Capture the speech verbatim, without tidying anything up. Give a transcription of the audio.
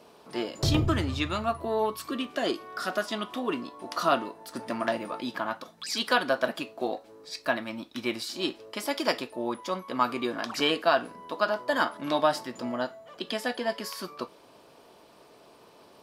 でシンプルに自分がこう作りたい形の通りにカールを作ってもらえればいいかなと。 C カールだったら結構しっかりめに入れるし、毛先だけこうちょんって曲げるような J カールとかだったら伸ばしてってもらって、毛先だけスッと